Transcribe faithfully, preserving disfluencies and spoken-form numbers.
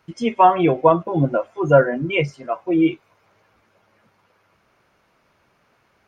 其地方有关部门的负责人列席了会议